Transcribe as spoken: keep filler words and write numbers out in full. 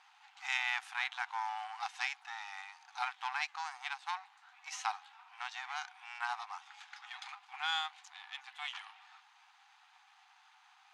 Eh, freírla con aceite alto oleico en girasol y sal, no lleva nada más. Oye, una, una entre tú y yo,